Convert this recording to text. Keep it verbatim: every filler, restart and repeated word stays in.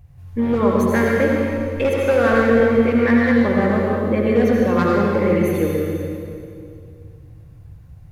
No obstante, es probablemente más recordado debido a su trabajo en televisión.